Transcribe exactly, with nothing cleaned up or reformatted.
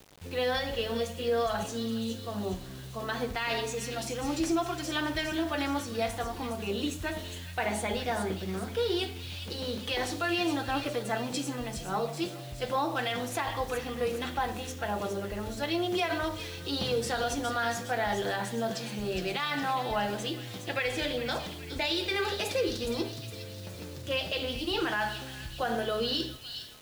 Creo de que un vestido así como con más detalles, eso nos sirve muchísimo porque solamente nos lo ponemos y ya estamos como que listas para salir a donde tenemos que ir y queda súper bien y no tenemos que pensar muchísimo en nuestro outfit. Le podemos poner un saco, por ejemplo, y unas panties para cuando lo queremos usar en invierno y usarlo así nomás para las noches de verano o algo así. Me pareció lindo. De ahí tenemos este bikini, que el bikini en verdad cuando lo vi